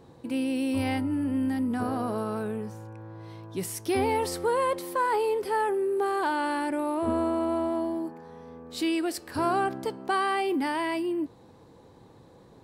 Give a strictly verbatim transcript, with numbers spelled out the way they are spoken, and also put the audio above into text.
In the north, you scarce would find her marrow. She was courted by nine